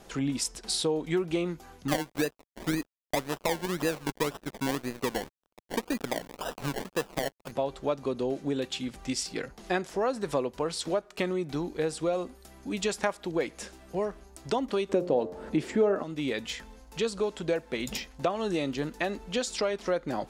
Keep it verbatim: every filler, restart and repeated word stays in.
released, so your game might get to advertising just because it knows it's Godot. So think about that and put a thought about what Godot will achieve this year. And for us developers, what can we do as well? We just have to wait. Or don't wait at all. If you are on the edge, just go to their page, download the engine and just try it right now.